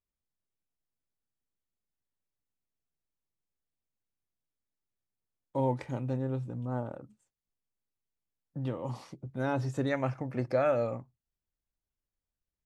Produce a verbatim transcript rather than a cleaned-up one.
O que han daño a los demás. Yo, nada, sí sería más complicado.